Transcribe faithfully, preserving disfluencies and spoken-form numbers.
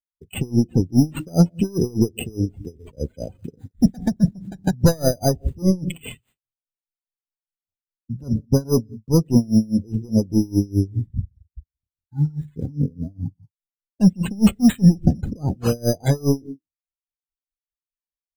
change to lose faster or what change to make it faster. But I think the better booking is going to be, I don't know. Okay, so this piece of defense, what? Yeah, I,